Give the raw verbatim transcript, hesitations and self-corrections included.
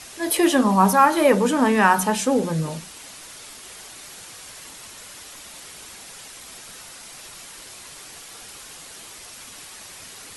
那确实很划算，而且也不是很远啊，才十五分钟。